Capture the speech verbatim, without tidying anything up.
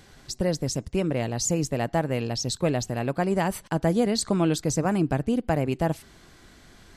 tres de septiembre a las seis de la tarde en las escuelas de la localidad a talleres como los que se van a impartir para evitar